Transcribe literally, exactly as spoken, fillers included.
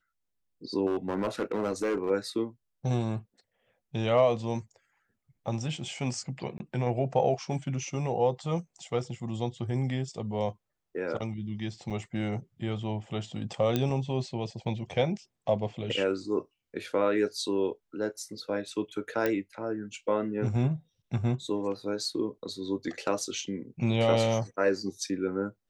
So, man macht halt immer dasselbe, weißt du? Hm. Ja, also an sich, ich finde, es gibt in Europa auch schon viele schöne Orte. Ich weiß nicht, wo du sonst so hingehst, aber Ja, sagen wir, du gehst zum Beispiel eher so, vielleicht so Italien und so, ist sowas, was man so kennt, aber vielleicht. eher so. Ich war jetzt so, letztens war ich so Türkei, Italien, Spanien, Mhm. Mhm. sowas, weißt du? Also so die klassischen, Ja, ja, klassischen Reiseziele, ne?